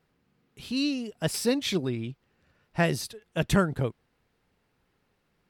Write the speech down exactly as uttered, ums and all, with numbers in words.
he essentially has a turncoat.